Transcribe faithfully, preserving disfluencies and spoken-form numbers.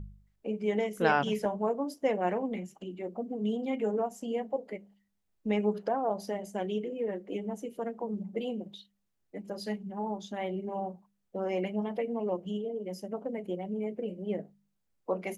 Y yo le decía, y Claro. son juegos de varones. Y yo como niña, yo lo hacía porque me gustaba, o sea, salir y divertirme así fuera con mis primos. Entonces, no, o sea, él no, lo de él es una tecnología y eso es lo que me tiene a mí deprimida. Porque